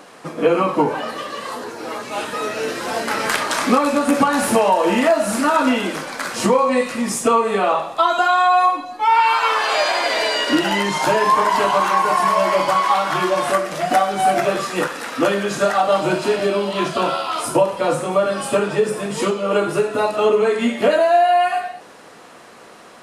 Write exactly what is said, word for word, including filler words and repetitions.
roku. No i drodzy Państwo, jest z nami człowiek historia Adam i szef Komitetu Organizacyjnego pan Andrzej Wąsowicz. Witamy serdecznie. No i myślę, Adam, że Ciebie również to spotka z numerem czterdziestym siódmym reprezentant Norwegii Keren.